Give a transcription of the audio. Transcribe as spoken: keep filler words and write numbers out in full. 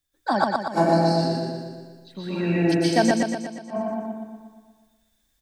そういうちっちゃめ